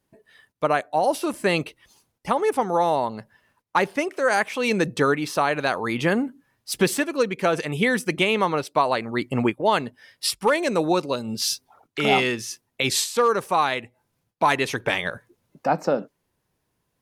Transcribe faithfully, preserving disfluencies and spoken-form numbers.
But I also think, tell me if I'm wrong, I think they're actually in the dirty side of that region, specifically because, and here's the game I'm going to spotlight in, re- in week one, Spring in the Woodlands is yeah. a certified by district banger. That's a